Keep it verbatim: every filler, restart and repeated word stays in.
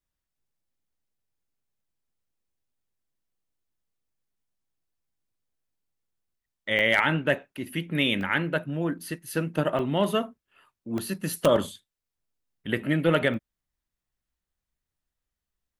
آه عندك في اتنين، عندك مول سيتي سنتر الماظة وسيتي ستارز. الاتنين دول جنب.